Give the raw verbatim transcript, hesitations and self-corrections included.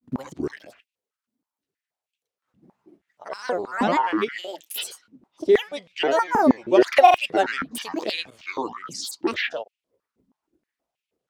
Alright, here we go. Welcome everybody to a very special